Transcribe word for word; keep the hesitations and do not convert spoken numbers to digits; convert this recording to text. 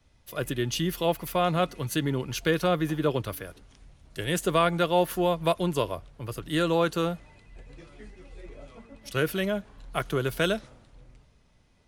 als sie den Chief raufgefahren hat und zehn Minuten später, wie sie wieder runterfährt. Der nächste Wagen, der rauffuhr, war unserer. Und was habt ihr, Leute? Sträflinge? Aktuelle Fälle?